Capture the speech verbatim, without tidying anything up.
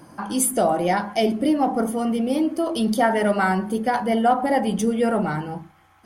Historia è il primo approfondimento in chiave romantica dell'opera di Giulio Romano.